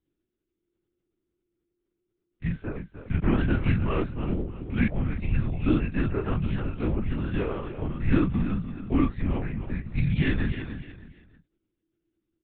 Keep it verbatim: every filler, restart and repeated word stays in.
próximamente. Y viene, viene, viene.